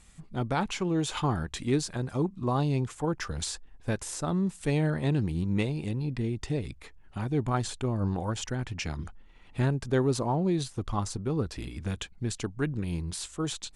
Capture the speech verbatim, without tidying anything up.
A bachelor's heart is an outlying fortress that some fair enemy may any day take, either by storm or stratagem, and there was always the possibility that Mister Bridmain's first